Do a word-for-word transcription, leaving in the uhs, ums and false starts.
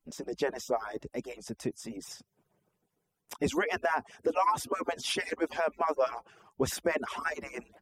in the genocide against the Tutsis. It's written that the last moments shared with her mother were spent hiding